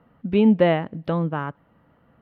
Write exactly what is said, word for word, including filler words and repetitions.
Been there, done that.